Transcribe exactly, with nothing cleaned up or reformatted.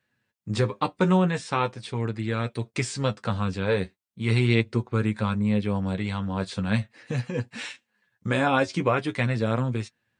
جب اپنوں نے ساتھ چھوڑ دیا تو قسمت کہاں جائے، یہی ایک دکھ بھری کہانی ہے جو ہماری ہم آج سنائیں۔ میں آج کی بات جو کہنے جا رہا ہوں